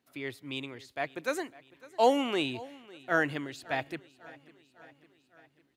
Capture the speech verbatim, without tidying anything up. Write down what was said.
fierce meaning respect, but doesn't only earn him respect. It